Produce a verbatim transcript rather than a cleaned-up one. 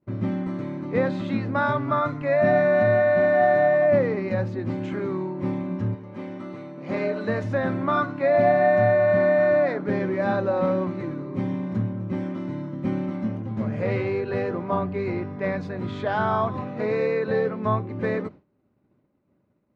Yes, she's my monkey. Yes, it's true. Hey, listen, monkey, baby, I love you. Well, hey, little monkey, dance and shout. Hey, little monkey, baby.